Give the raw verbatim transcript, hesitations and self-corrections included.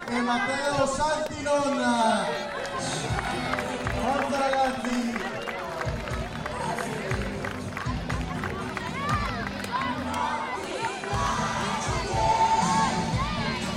E Matteo Santinon. Forza ragazzi.